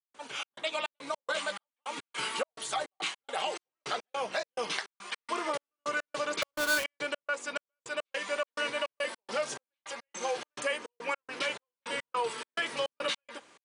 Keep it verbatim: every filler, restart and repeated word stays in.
They gonna let no way me come. Yo, side the house. And go, hey, yo. Whatever, whatever the start of the end and the rest and the rest and the way that I'm bringing the way. Let's to the table when we make big goals. Big blow to the